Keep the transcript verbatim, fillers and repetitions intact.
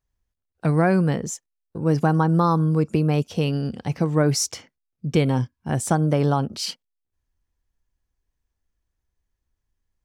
aromas was when my mum would be making like a roast dinner, a Sunday lunch.